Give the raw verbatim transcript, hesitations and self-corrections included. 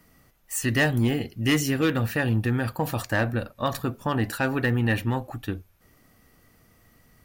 Ce dernier, désireux d'en faire une demeure confortable, entreprend des travaux d'aménagement coûteux.